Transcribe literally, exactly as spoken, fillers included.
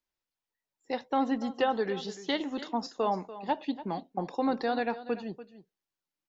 Certains éditeurs de logiciels vous transforment gratuitement en promoteur de leurs produits.